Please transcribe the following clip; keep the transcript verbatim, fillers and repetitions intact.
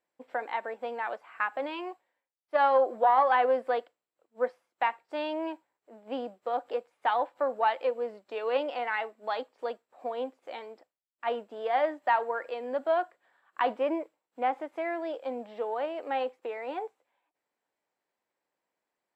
from everything that was happening. So while I was like respecting the book itself for what it was doing, and I liked like points and ideas that were in the book, I didn't necessarily enjoy my experience.